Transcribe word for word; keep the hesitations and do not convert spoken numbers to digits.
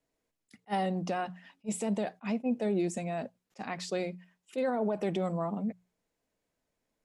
And uh, he said that I think they're using it to actually figure out what they're doing wrong